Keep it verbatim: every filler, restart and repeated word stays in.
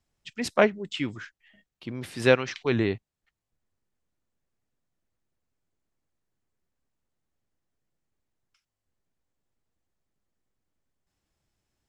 Os principais motivos que me fizeram escolher.